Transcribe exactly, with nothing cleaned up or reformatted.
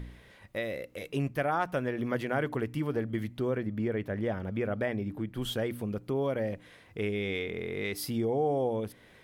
è, è entrata nell'immaginario collettivo del bevitore di birra italiana, Birra Beni, di cui tu sei fondatore e C E O.